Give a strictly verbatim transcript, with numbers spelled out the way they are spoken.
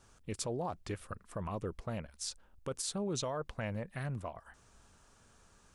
It's a lot different from other planets, but so is our planet Anvar.